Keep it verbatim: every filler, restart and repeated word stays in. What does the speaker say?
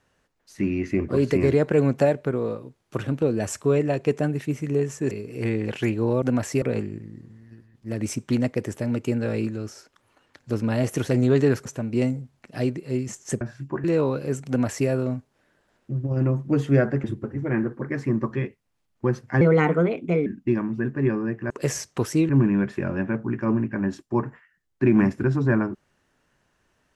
Sí, Oye, te cien por ciento. quería preguntar, pero, por ejemplo, la escuela, ¿qué tan difícil es eh, el rigor, demasiado el- la disciplina que te están metiendo ahí los, los maestros, el nivel de los que también? ¿Hay, hay- ¿se Así por- puede o es demasiado? Bueno, pues fíjate que es súper diferente porque siento que, pues, a lo largo de- del, digamos, del periodo de clase ¿Es posible? en mi universidad en República Dominicana es por trimestres, o sea, las